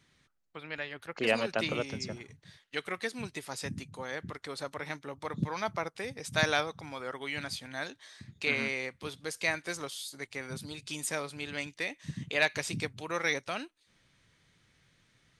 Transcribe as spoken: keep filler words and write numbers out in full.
Pues mira, yo creo que que es llame tanto la atención. multi, yo creo que es multifacético, ¿eh? Porque, o sea, por ejemplo, por, por una parte está el lado como de orgullo nacional, Ujú. que pues ves que antes los de que dos mil quince a dos mil veinte era casi que puro reggaetón.